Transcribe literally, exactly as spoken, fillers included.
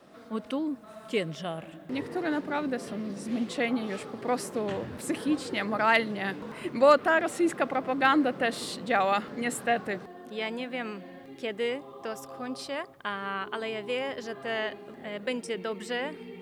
O tu ciężar. Niektóre naprawdę są zmęczeni już po prostu psychicznie, moralnie, bo ta rosyjska propaganda też działa, niestety. Ja nie wiem, kiedy to skończy, ale ja wiem, że to będzie dobrze.